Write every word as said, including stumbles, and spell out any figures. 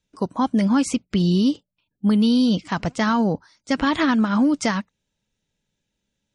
ครบรอบหนึ่งร้อยสิบปีมื้อนี้ข้าพเจ้าจะพาทานมาฮู้จัก